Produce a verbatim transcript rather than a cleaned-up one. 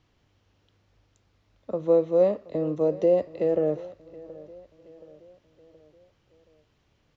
вв мвд рф